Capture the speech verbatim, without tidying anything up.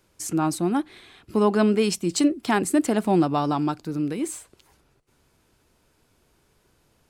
sonra programı değiştiği için kendisine telefonla bağlanmak durumundayız.